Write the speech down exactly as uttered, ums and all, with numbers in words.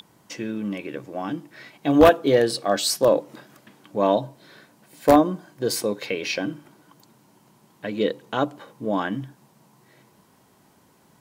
two, negative one. And what is our slope? Well, from this location, I get up one